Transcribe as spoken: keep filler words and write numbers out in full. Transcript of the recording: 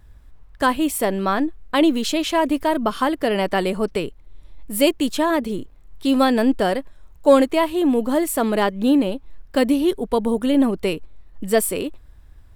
काही सन्मान आणि विशेषाधिकार बहाल करण्यात आले होते, जे तिच्याआधी किंवा नंतर कोणत्याही मुघल सम्राज्ञीने कधीही उपभोगले नव्हते, जसे